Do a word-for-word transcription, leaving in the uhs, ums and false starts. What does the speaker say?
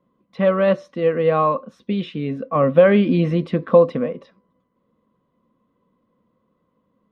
terrestrial species are very easy to cultivate.